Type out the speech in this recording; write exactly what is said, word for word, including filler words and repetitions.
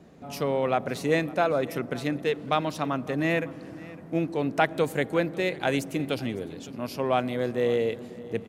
Ha dicho la presidenta, lo ha dicho el presidente, vamos a mantener un contacto frecuente a distintos niveles, no solo a nivel de, de